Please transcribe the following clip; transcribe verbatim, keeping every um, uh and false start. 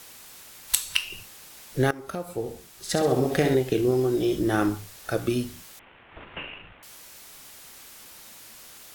Nam kafo sawa mokene ke luongo ni nam kabich.